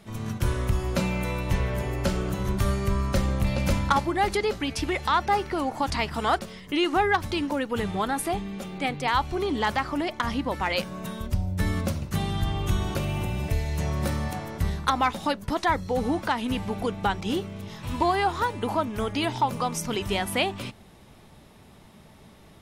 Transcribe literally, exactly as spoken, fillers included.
আপোনাৰ যদি পৃথিৱীৰ আটাইতকৈ ওখ ঠাইখনত ৰিভাৰ ৰাফটিং কৰিবলৈ মন আছে তেন্তে আপুনি লাডাখলৈ আহিব পাৰে আমাৰ সভ্যতাৰ বহু কাহিনী বুকুত বান্ধি বৈ অহা দুখন নদীৰ সংগমস্থলীতে আছে